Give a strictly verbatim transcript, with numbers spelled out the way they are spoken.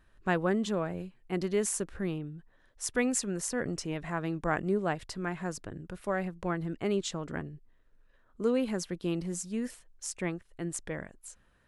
My one joy, and it is supreme, springs from the certainty of having brought new life to my husband before I have borne him any children. Louis has regained his youth, strength, and spirits.